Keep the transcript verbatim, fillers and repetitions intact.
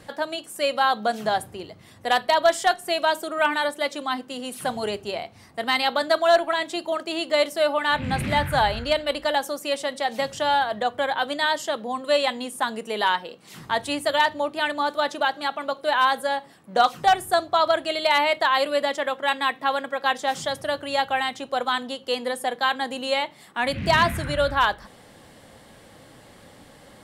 प्राथमिक सेवा बंद असतील तर अत्यावश्यक सेवा सुरू राहणार असल्याची माहिती ही समोर येते आहे। दरम्यान या बंदमुळे रुग्णांची कोणतीही गैरसोय होणार नसल्याचं इंडियन मेडिकल असोसिएशनचे अध्यक्ष डॉक्टर अविनाश भोंडवे यांनी सांगितलेलं आहे। आजची सगळ्यात मोठी आणि महत्त्वाची बातमी आपण बघतोय, आज डॉक्टर संपावर गेलेले आहेत। आयुर्वेदाच्या डॉक्टरांना अठ्ठावन्न प्रकारच्या शस्त्रक्रिया करण्याची परवानगी केंद्र सरकारने दिली आहे आणि त्याच विरोधात